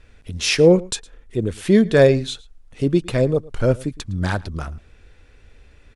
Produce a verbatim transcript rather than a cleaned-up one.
In short, in a few days he became a perfect madman.